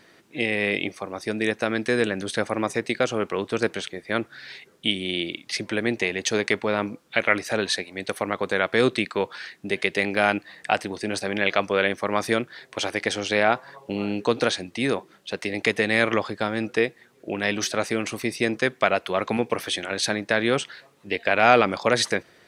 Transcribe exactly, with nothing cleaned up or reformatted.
eh, información directamente de la industria farmacéutica sobre productos de prescripción, y simplemente el hecho de que puedan realizar el seguimiento farmacoterapéutico, de que tengan atribuciones también en el campo de la información, pues hace que eso sea un contrasentido. O sea, tienen que tener lógicamente una ilustración suficiente para actuar como profesionales sanitarios de cara a la mejor asistencia.